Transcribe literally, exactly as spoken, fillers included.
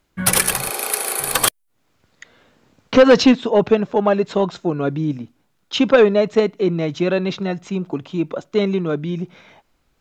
Kaizer Chiefs to open formally talks for Nwabili. Chippa United and Nigeria national team goalkeeper Stanley Nwabili